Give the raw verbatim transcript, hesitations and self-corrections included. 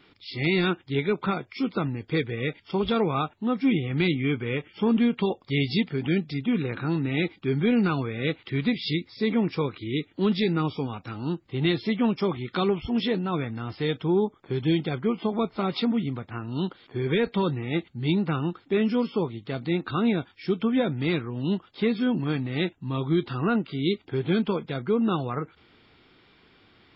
셴양 예급카 주점네 페베 소자와 납주 예매 유베 손두토 예지 표준 디두 레강네 덤빌나웨 뒤듭시 세종초기 온지 나소마당 데네 세종초기 깔롭 송시에 나웨 나세투 표준 잡주 속바자 첨부 임바당 베베토네 민당 벤조 속이 잡된 강야 슈투비아 메롱 계수문에 먹유 당랑기 표준토 잡주 나와